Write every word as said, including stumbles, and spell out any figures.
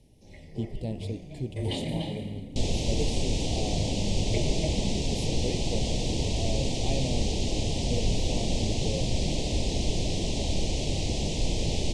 he potentially could be smarter than me. Now this is, uh, this is a great question. Uh, I am a bit of a fan of the